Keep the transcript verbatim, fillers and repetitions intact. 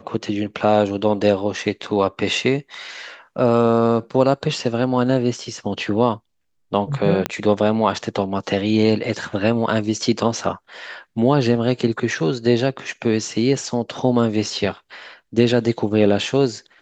à côté d'une plage ou dans des roches et tout à pêcher. Euh, pour la pêche, c'est vraiment un investissement, tu vois. Donc, euh, Mhm. tu dois vraiment acheter ton matériel, être vraiment investi dans ça. Moi, j'aimerais quelque chose déjà que je peux essayer sans trop m'investir. Déjà découvrir la chose,